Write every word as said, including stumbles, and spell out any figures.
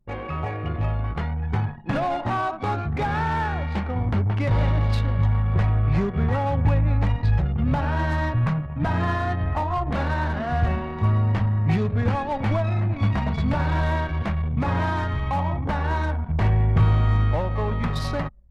No other guy's gonna get you. You'll be always mine, mine, all mine. You'll be always mine, mine, all mine. Although you say